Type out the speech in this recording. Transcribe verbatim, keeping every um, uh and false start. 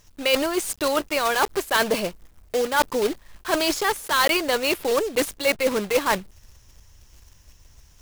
ਮੈਨੂੰ ਇਸ ਸਟੋਰ 'ਤੇ ਆਉਣਾ ਪਸੰਦ ਹੈ। ਉਹਨਾਂ ਕੋਲ ਹਮੇਸ਼ਾ ਸਾਰੇ ਨਵੇਂ ਫੋਨ ਡਿਸਪਲੇ 'ਤੇ ਹੁੰਦੇ ਹਨ।